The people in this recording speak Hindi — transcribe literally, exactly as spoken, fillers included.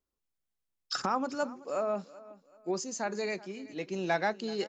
हाँ मतलब अ, कोशिश हर जगह की, लेकिन लगा कि